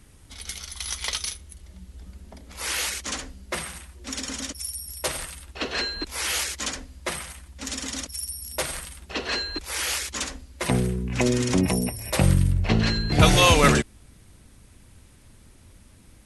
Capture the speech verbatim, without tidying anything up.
Hello, everybody.